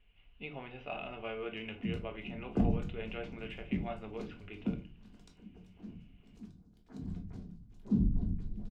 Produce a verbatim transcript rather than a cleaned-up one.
Inconveniences are unavoidable during the period, but we can look forward to enjoy smoother traffic once the work is completed.